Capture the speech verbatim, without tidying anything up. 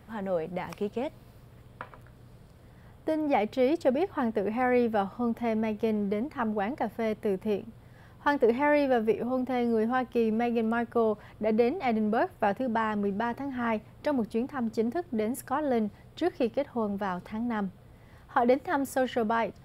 Hà Nội đã ký kết. Tin giải trí cho biết hoàng tử Harry và hôn thê Meghan đến thăm quán cà phê từ thiện. Hoàng tử Harry và vị hôn thê người Hoa Kỳ Meghan Markle đã đến Edinburgh vào thứ Ba mười ba tháng hai trong một chuyến thăm chính thức đến Scotland trước khi kết hôn vào tháng năm. Họ đến thăm Social Bite,